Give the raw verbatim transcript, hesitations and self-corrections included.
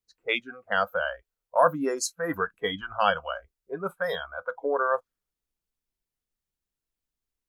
It's Cajun Cafe, R V A's favorite Cajun hideaway, in the Fan at the corner of